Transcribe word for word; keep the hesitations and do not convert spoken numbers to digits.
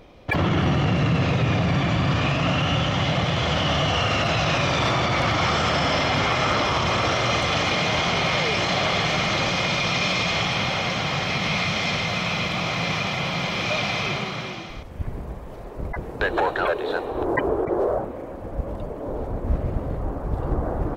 Network Edison.